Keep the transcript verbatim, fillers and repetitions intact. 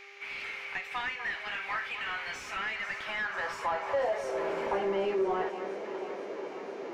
I find that when I'm working on the side of a canvas like this, I may want